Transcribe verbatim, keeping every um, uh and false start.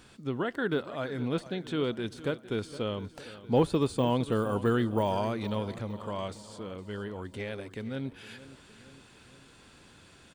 The record, uh, in listening to it, it's got this, um, most of the songs are, are very raw, you know, they come across uh, very organic. And then